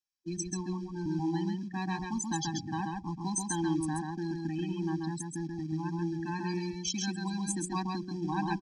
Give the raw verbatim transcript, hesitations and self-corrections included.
Este un moment care a fost așteptat, a fost anunțat, trăim în această perioadă în care și războiul se poartă cumva,